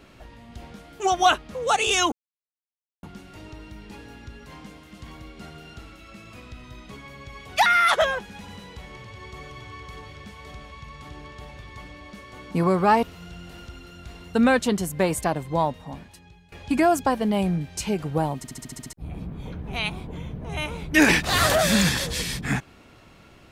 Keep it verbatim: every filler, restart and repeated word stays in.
What, what, what are you? Ah! You were right. The merchant is based out of Wallport. He goes by the name Tig Weld.